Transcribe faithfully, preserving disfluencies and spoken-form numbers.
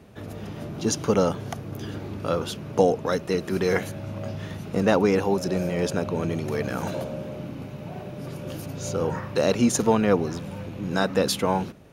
just put a, a bolt right there through there, and that way it holds it in there. It's not going anywhere now. So the adhesive on there was not that strong.